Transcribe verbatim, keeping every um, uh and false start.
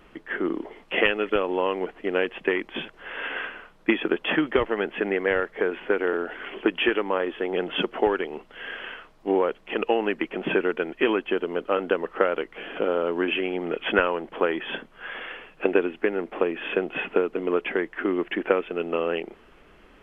coup. Canada, along with the United States, these are the two governments in the Americas that are legitimizing and supporting what can only be considered an illegitimate, undemocratic uh, regime that's now in place and that has been in place since the, the military coup of two thousand nine.